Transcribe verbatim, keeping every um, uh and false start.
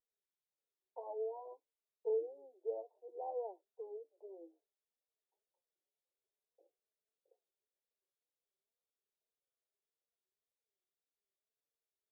Àwọn oúnjẹ fúláwà tó dùn.